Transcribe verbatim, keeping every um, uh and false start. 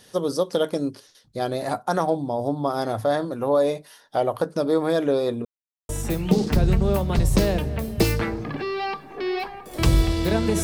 بالظبط. لكن يعني انا هم وهم انا فاهم اللي هو ايه، علاقتنا بيهم هي اللي اللي Se en busca de un nuevo amanecer. Grandes